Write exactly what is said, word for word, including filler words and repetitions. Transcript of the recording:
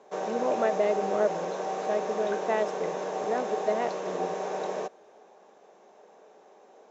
You hold my bag of marbles so I can run faster, and I'll get the hat for you.